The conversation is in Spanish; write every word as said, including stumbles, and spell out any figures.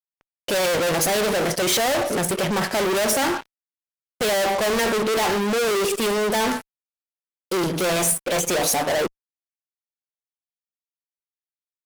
que Buenos Aires, donde estoy yo, así que es más calurosa, pero con una cultura muy distinta y que es preciosa por ahí.